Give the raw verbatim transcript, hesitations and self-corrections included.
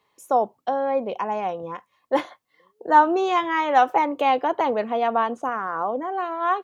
ศพเอย หรืออะไรอย่างเงี้ย แล้ว แล้วมียังไง แล้วแฟนแกก็แต่งเป็นพยาบาลสาว น่ารัก